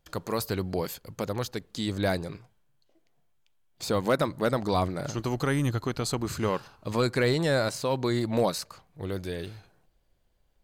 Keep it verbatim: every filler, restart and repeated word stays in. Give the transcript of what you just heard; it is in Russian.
просто любовь, потому что киевлянин. Все, в этом, в этом главное. Что-то в Украине какой-то особый флёр. В Украине особый мозг у людей.